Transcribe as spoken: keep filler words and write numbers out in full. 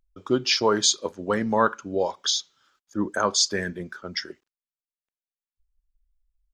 A good choice of waymarked walks through outstanding country.